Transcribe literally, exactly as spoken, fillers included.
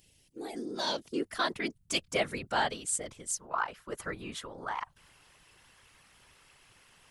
"My love, you contradict everybody," said his wife with her usual laugh.